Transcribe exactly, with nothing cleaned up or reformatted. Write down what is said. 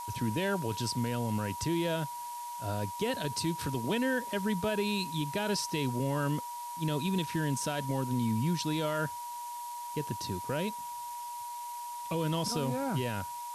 through there. We'll just mail them right to you. Uh, get a toque for the winter, everybody. You got to stay warm. You know, even if you're inside more than you usually are, get the toque, right? Oh, and also, oh, yeah. yeah.